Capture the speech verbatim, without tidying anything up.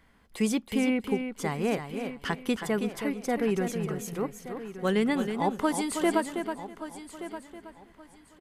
뒤집힐 복자에 바퀴자국 철자로 이루어진 것으로 원래는 엎어진 수레바퀴